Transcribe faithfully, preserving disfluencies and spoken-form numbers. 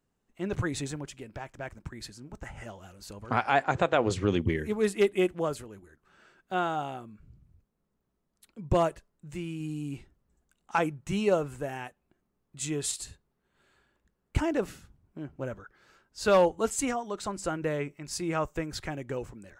in the preseason, which again, back to back in the preseason. What the hell, Adam Silver? I, I thought that was really weird. It was it it was really weird. Um, but the idea of that just kind of eh, whatever. So let's see how it looks on Sunday and see how things kind of go from there.